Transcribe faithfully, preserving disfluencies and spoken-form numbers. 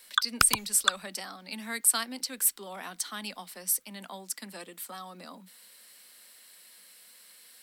didn't seem to slow her down in her excitement to explore our tiny office in an old converted flour mill.